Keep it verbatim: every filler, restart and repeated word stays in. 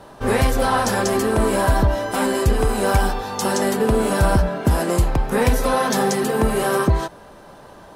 Praise God, hallelujah, hallelujah, hallelujah, hallelujah. Praise God, hallelujah.